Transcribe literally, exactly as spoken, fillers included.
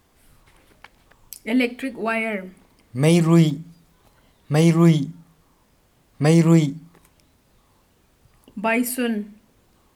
electric wire, Meirui, Meirui, Meirui, bison,